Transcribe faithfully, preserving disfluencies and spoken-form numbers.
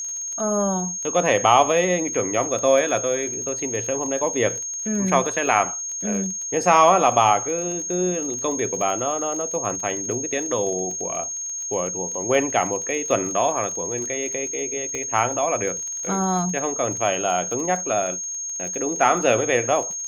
Ờ. Tôi có thể báo với trưởng nhóm của tôi ấy là tôi tôi xin về sớm, hôm nay có việc, hôm sau Ừ. tôi sẽ làm. Ừ. Ừ. Nhưng sao á là bà cứ cứ công việc của bà nó nó nó cứ hoàn thành đúng cái tiến độ của của của, của nguyên cả một cái tuần đó, hoặc là của nguyên cái cái cái cái cái tháng đó là được. Ừ. Ờ. Chứ không cần phải là cứng nhắc là, là cứ đúng tám giờ mới về được đâu.